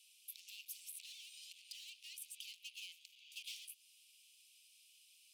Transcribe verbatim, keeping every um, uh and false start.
Diagnosis can begin. It has